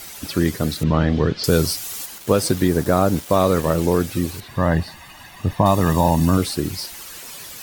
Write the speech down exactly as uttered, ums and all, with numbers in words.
three comes to mind, where it says, "Blessed be the God and Father of our Lord Jesus Christ, the Father of all mercies,